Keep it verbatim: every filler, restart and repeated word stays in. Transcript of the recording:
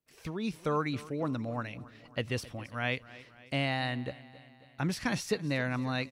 three thirty, four in the morning at this point, right? And I'm just kind of sitting there and I'm like,